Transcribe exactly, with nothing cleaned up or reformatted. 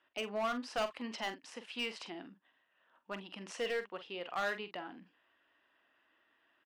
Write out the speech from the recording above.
A warm self-content suffused him when he considered what he had already done.